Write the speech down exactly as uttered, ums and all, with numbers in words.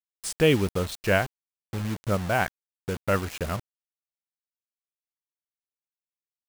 "Stay with us, Jack, when you come back," said Feversham.